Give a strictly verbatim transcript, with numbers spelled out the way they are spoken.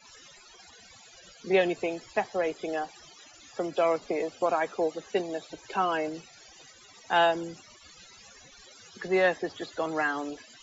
The only thing separating us from Dorothy is what I call the thinness of time, um, because the Earth has just gone round